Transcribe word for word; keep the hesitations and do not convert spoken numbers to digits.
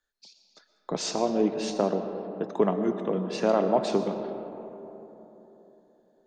Kas saan õigesti aru, et kuna müük toimus järelmaksuga?